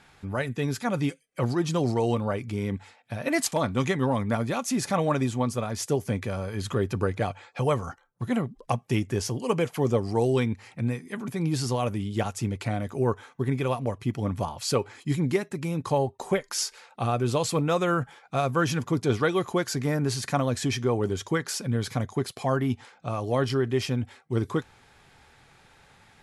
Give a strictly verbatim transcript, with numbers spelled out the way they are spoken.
Writing things, kind of the original roll and write game. Uh, and it's fun. Don't get me wrong. Now, Yahtzee is kind of one of these ones that I still think uh, is great to break out. However, we're going to update this a little bit for the rolling, and the, everything uses a lot of the Yahtzee mechanic, or we're going to get a lot more people involved. So you can get the game called Quicks. Uh, there's also another uh, version of Quicks. There's regular Quicks. Again, this is kind of like Sushi Go, where there's Quicks, and there's kind of Quicks Party, uh, larger edition, where the Quick